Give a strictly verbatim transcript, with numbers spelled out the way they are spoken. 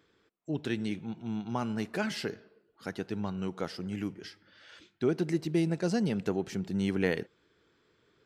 утренней манной каши, хотя ты манную кашу не любишь, то это для тебя и наказанием-то, в общем-то, не является.